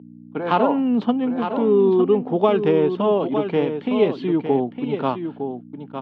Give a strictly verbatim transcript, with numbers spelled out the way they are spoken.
다른 선진국들은 고갈돼서 이렇게 페이 에스 유 고 그러니까